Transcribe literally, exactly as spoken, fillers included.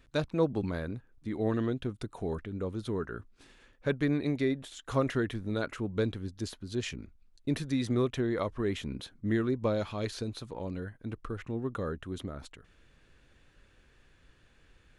That nobleman, the ornament of the court and of his order, had been engaged, contrary to the natural bent of his disposition, into these military operations merely by a high sense of honour and a personal regard to his master.